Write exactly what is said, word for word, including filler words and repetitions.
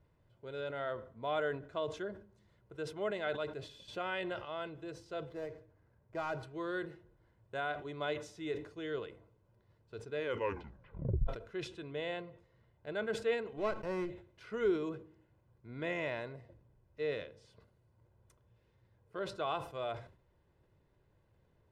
within our modern culture. But this morning I'd like to shine on this subject, God's Word, that we might see it clearly. So today I'd like to talk about the Christian man and understand what a true man is. First off, uh,